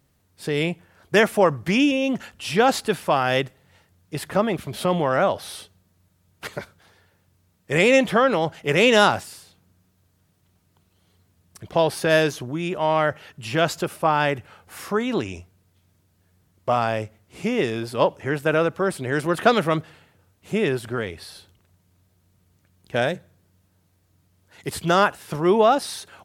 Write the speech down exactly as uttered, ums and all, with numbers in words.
See? Therefore, being justified is coming from somewhere else. It ain't internal. It ain't us. And Paul says we are justified freely by his, oh, here's that other person. Here's where it's coming from. His grace. Okay? It's not through us